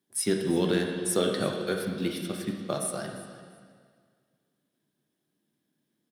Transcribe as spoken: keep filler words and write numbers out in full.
wurde, sollte auch öffentlich verfügbar sein.